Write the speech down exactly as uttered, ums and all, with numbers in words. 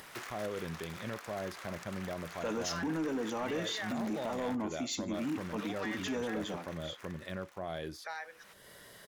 pilot and Bing Enterprise kind of coming down the pipeline. Cadascuna de les hores indicava un ofici diví o liturgia de les hores. From, a, from an enterprise